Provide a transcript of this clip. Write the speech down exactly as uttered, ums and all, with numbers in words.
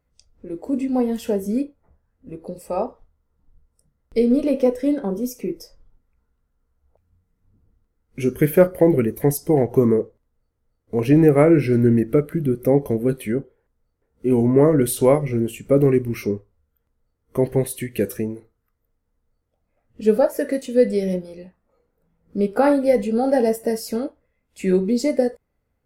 Le coût du moyen choisi, le confort. Émile et Catherine en discutent. Je préfère prendre les transports en commun. En général, je ne mets pas plus de temps qu'en voiture, et au moins le soir, je ne suis pas dans les bouchons. Qu'en penses-tu, Catherine? Je vois ce que tu veux dire, Émile. Mais quand il y a du monde à la station, tu es obligé d'attendre.